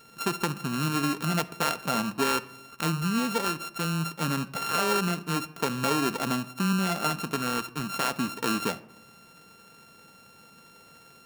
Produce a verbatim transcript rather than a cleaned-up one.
system community and a platform where ideas are exchanged and empowerment is promoted among female entrepreneurs in Southeast Asia.